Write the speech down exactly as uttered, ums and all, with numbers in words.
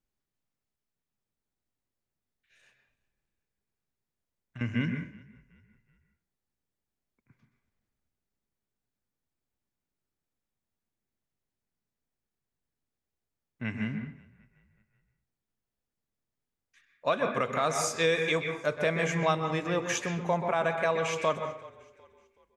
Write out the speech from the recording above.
Uhum. Uhum. Olha, por acaso, eh, eu até mesmo lá no Lidl eu costumo comprar aquelas tortas.